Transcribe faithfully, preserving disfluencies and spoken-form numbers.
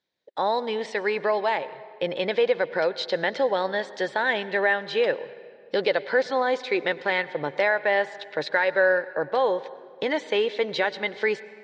All new Cerebral Way, an innovative approach to mental wellness designed around you. You'll get a personalized treatment plan from a therapist, prescriber, or both in a safe and judgment-free